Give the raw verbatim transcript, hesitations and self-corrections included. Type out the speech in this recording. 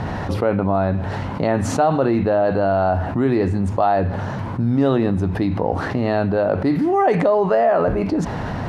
A friend of mine, and somebody that uh, really has inspired millions of people. And uh, before I go there, let me just